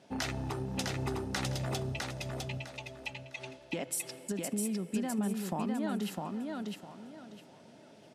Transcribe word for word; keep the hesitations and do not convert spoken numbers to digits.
Jetzt sitzt Neil Biedermann vor mir und ich vor mir und ich vor mir.